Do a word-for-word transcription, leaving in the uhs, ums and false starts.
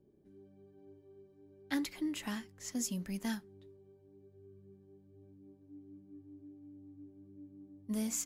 and contracts as you breathe out. This